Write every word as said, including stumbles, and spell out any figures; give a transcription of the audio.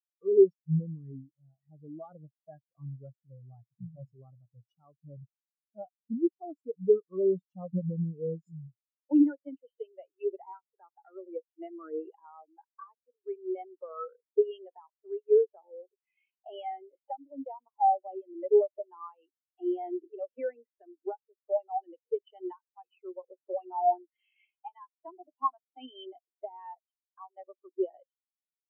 earliest memory uh, has a lot of effect on the rest of their life. It can tell us a lot about their childhood. Uh, can you tell us what your earliest childhood memory is? Well, you know, it's interesting that you would ask about the earliest memory. Um, I can remember being about three years old and stumbling down the hallway in the middle of the night and, you know, hearing some ruckus going on in the kitchen, not quite sure what was going on. And I stumbled upon a scene that I'll never forget.